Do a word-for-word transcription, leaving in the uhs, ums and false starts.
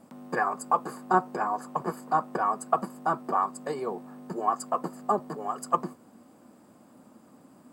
bounce, up, up, bounce, up, up, bounce, up, up, bounce, ayo, bounce, up, up, bounce, up.